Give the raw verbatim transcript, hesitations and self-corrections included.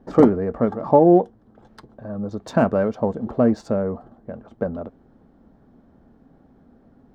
through the appropriate hole, and there's a tab there which holds it in place, so again just bend that